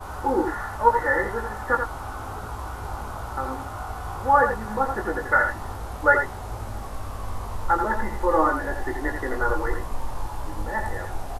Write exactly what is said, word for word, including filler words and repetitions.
Ooh, okay, this is kind of... Um, one, you must have been attracted. Like, unless he's put on a significant amount of weight, you met him.